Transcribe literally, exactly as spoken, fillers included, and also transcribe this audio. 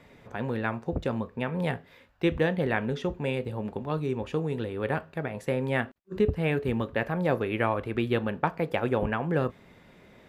khoảng mười lăm phút cho mực ngấm nha. Tiếp đến thì làm nước sốt me thì Hùng cũng có ghi một số nguyên liệu rồi đó, các bạn xem nha. Tiếp theo thì mực đã thấm gia vị rồi thì bây giờ mình bắt cái chảo dầu nóng lên.